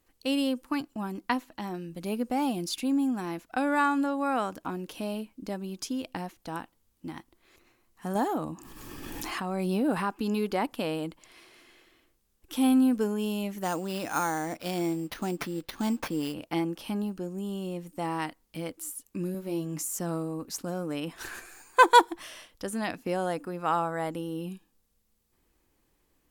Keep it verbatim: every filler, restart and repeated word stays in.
eighty-eight point one F M Bodega Bay and streaming live around the world on K W T F dot net. Hello, how are you? Happy new decade. Can you believe that we are in twenty twenty, and can you believe that it's moving so slowly? Doesn't it feel like we've already